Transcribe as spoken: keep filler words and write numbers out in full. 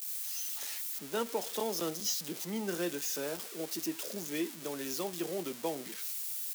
D'importants indices de minerai de fer ont été trouvés dans les environs de Bang.